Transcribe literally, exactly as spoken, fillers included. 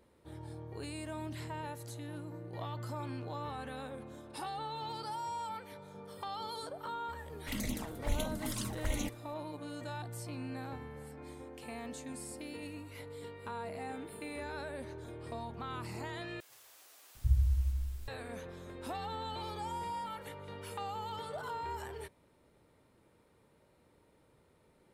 We don't have to walk on water. Hold on, hold on. Love is simple, but that's enough. Can't you see I am here? Hold my hand. Hold on, hold on.